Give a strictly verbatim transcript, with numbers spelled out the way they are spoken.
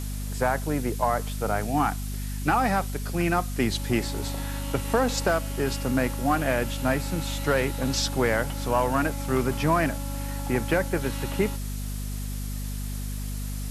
exactly the arch that I want. Now I have to clean up these pieces. The first step is to make one edge nice and straight and square, so I'll run it through the joiner. The objective is to keep